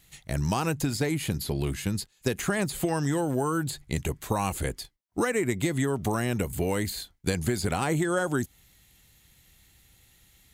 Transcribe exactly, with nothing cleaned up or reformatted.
and monetization solutions that transform your words into profit. Ready to give your brand a voice? Then visit I Hear Everything.